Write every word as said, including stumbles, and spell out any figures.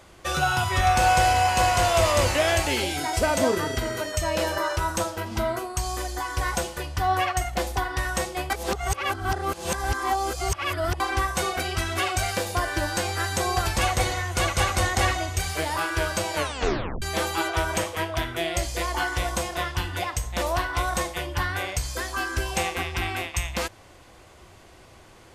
Love you, Denny Cagur.